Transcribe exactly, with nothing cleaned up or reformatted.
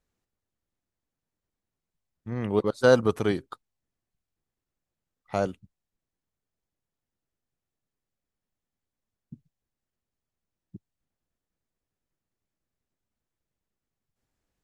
امم ويبقى سائل بطريق. حلو.